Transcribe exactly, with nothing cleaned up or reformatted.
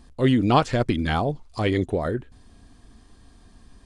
"Are you not happy now?" I inquired.